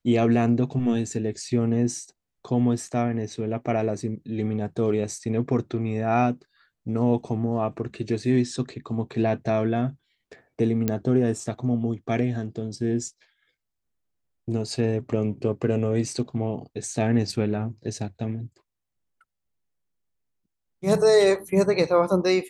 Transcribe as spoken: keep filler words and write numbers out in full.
Y hablando como de selecciones, ¿cómo está Venezuela para las em- eliminatorias? ¿Tiene oportunidad? No, ¿cómo va? Porque yo sí he visto que como que la tabla de eliminatoria está como muy pareja, entonces no sé de pronto, pero no he visto cómo está Venezuela exactamente. Fíjate, fíjate que está bastante